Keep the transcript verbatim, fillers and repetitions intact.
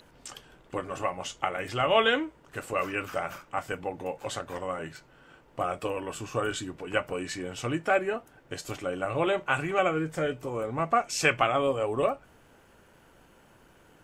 Pues nos vamos a la isla Golem, que fue abierta hace poco, ¿os acordáis? Para todos los usuarios y ya podéis ir en solitario. Esto es la isla Golem, arriba a la derecha del todo del mapa, separado de Auroa.